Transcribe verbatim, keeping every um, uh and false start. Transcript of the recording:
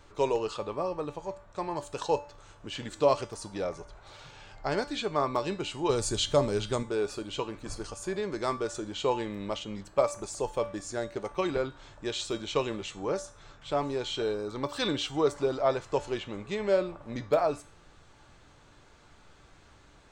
כל אורך הדבר, אבל לפחות כמה מפתחות בשביל לפתוח את הסוגיה הזאת. האמת היא שמאמרים בשבועס יש כמה, יש גם בסוידישורים כיסוי חסידים וגם בסוידישורים, מה שנדפס בסוף הביס יינקב הכולל, יש סוידישורים לשבועס. שם יש, זה מתחיל עם שבועס ליל א' תוף ר' מ' ג' מבעל